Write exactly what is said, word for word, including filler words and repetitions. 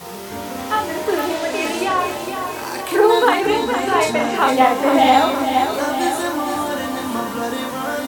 อ่านหนังสือพิมพ์มาดีหรือยังรู้ไหมรู้ไหมเป็นข่าวใหญ่ไปแล้ว